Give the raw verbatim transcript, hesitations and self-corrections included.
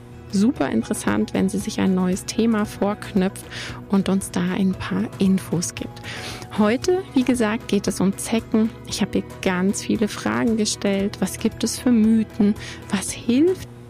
super interessant, wenn sie sich ein neues Thema vorknüpft und uns da ein paar Infos gibt. Heute, wie gesagt, geht es um Zecken. Ich habe ihr ganz viele Fragen gestellt. Was gibt es für Mythen? Was hilft